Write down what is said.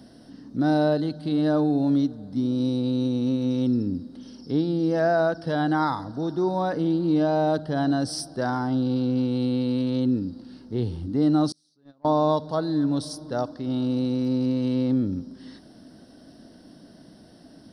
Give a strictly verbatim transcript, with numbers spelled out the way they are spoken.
مالك يوم الدين إياك نعبد وإياك نستعين اهدنا الصراط المستقيم